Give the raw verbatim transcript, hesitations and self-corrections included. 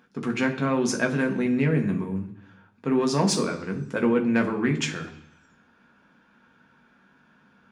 The projectile was evidently nearing the moon, but it was also evident that it would never reach her.